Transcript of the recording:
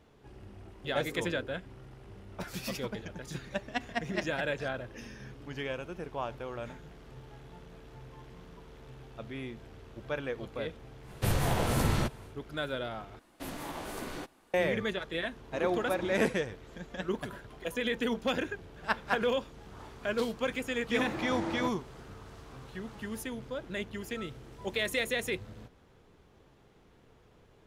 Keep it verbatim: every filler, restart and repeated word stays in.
ये आगे कैसे जाता है? ओके ओके जाता है जा रहा है जा रहा है। मुझे कह रहा था तेरे को आता है उड़ाना। अभी ऊपर ले ऊपर। रुकना जरा, भीड़ में जाते हैं। अरे ऊपर ले। रुक, कैसे लेते ऊपर? हेलो हेलो ऊपर कैसे लेते हैं? क्यू क्यू क्यू क्यू से ऊपर नहीं, क्यू से नहीं। ओके ऐसे ऐसे ऐसे